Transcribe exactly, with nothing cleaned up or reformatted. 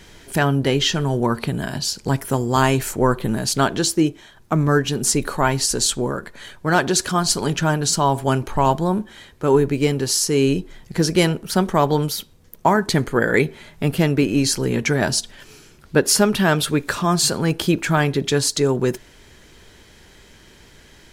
foundational work in us, like the life work in us, not just the emergency crisis work. We're not just constantly trying to solve one problem, but we begin to see, because again, some problems are temporary and can be easily addressed. But sometimes we constantly keep trying to just deal with